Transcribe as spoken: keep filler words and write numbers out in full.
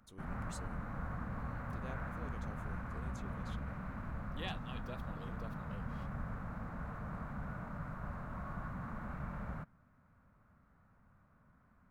So we've been pursuing. Did that? I feel like I talked for. Did that answer your question? Yeah, no, definitely, definitely.